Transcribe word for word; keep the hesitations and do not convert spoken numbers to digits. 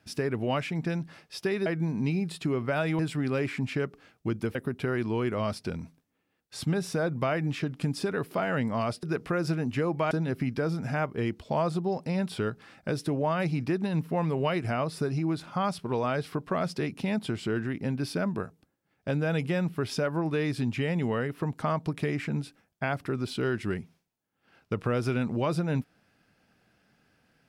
State of Washington stated Biden needs to evaluate his relationship with Defense Secretary Lloyd Austin. Smith said Biden should consider firing Austin, that President Joe Biden if he doesn't have a plausible answer as to why he didn't inform the White House that he was hospitalized for prostate cancer surgery in December, and then again for several days in January from complications after the surgery. The president wasn't in